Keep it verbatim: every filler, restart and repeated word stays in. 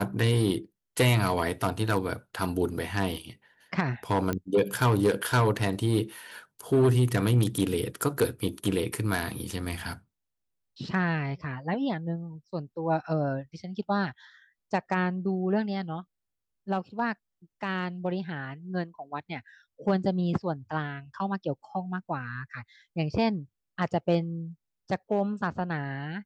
ได้แจ้งเอาไว้ตอนที่เราแบบทำบุญไปให้อย่างเงี้ยค่ะพอมันเยอะเข้าเยอะเข้าแทนที่ผู้ที่จะไม่มีกิเลสก็เกิดมีกิเลสขึ้นมาอย่างนี้ใช่ไหมครับใช่ค่ะแล้วอีกอย่างหนึ่งส่วนตัวเออดิฉันคิดว่าจากการดูเรื่องเนี้ยเนาะเราคิดว่าการบริหารเงินของวัดเนี่ยควรจะมีส่วนกลางเข้ามาเกี่ยวข้องมากกว่าค่ะอย่างเช่นอาจจะเป็นจากกรมศาสนา